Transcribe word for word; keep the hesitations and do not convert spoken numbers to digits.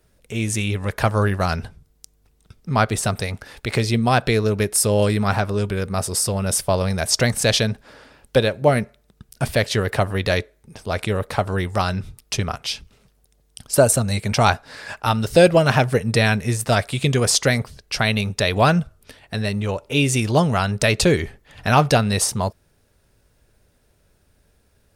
easy recovery run might be something, because you might be a little bit sore, you might have a little bit of muscle soreness following that strength session, but it won't affect your recovery day, like your recovery run, too much. So that's something you can try. Um, the third one I have written down is like you can do a strength training day one and then your easy long run day two. And I've done this multiple